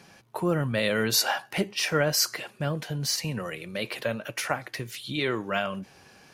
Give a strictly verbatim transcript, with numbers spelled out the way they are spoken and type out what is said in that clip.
Courmayeur's picturesque mountain scenery make it an attractive year-round